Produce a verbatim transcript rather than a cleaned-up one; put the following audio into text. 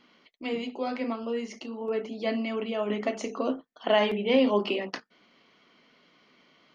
Medikuak emango dizkigu beti jan-neurria orekatzeko jarraibide egokiak.